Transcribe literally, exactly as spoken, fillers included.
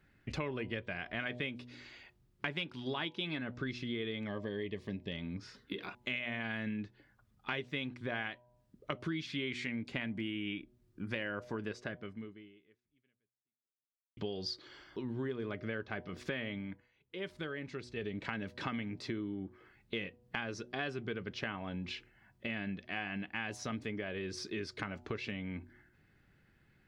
I totally get that. And I think I think liking and appreciating are very different things. Yeah. And I think that appreciation can be there for this type of movie, if, even if it's people's really like their type of thing, if they're interested in kind of coming to it as as a bit of a challenge and and as something that is is kind of pushing